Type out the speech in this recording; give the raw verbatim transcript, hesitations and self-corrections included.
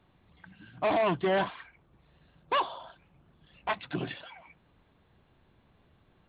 Oh, dear. Oh, that's good.